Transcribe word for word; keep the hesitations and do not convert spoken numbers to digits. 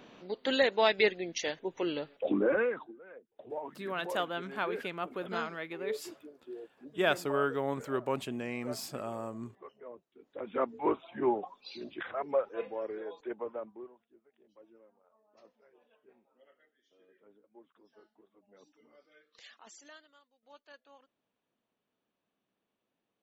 butunlay boy berguncha bu pulni. Do you want to tell them how we came up with mountain regulars? Yeah, so we're going through a bunch of names. Um,